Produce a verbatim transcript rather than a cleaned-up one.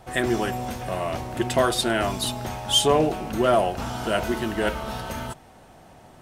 emulate uh, guitar sounds so well that we can get